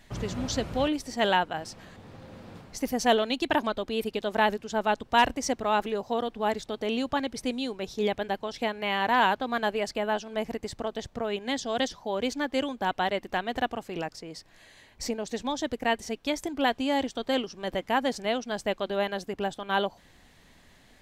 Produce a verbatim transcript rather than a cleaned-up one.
σε πόλεις της Ελλάδας. Στη Θεσσαλονίκη πραγματοποιήθηκε το βράδυ του Σαββάτου πάρτι σε προαύλιο χώρο του Αριστοτελείου Πανεπιστημίου με χίλια πεντακόσια νεαρά άτομα να διασκεδάζουν μέχρι τις πρώτες πρωινές ώρες χωρίς να τηρούν τα απαραίτητα μέτρα προφύλαξης. Συνοστισμός επικράτησε και στην πλατεία Αριστοτέλους με δεκάδες νέους να στέκονται ο ένας δίπλα στον άλλο.